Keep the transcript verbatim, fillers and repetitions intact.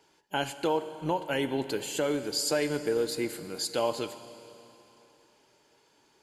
Ashdod not able to show the same ability from the start of